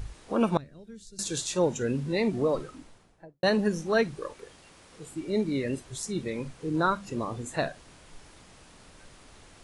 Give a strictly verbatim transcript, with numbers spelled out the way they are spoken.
One of my elder sister's children, named William, had then his leg broken, which the Indians, perceiving, they knocked him on his head.